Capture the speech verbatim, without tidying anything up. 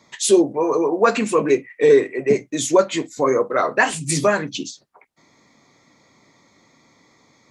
So uh, working from the, uh, the is working for your brow. That's divine riches.